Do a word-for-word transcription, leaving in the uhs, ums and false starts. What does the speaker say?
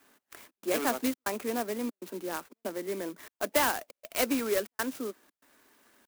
De har ikke haft lige så mange kvinder at vælge imellem, som de har haft at vælge imellem. Og der er vi jo i Alternativet